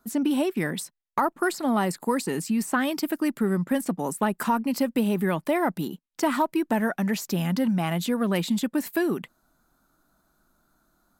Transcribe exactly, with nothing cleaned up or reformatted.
and behaviors. Our personalized courses use scientifically proven principles like cognitive behavioral therapy to help you better understand and manage your relationship with food.